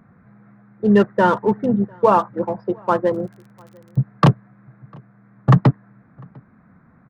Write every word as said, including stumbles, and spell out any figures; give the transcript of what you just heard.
Il n'obtint aucune victoire durant ces trois années.